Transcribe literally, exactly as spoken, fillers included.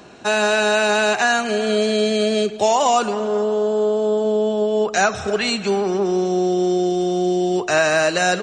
أن قالوا أخرجوا آل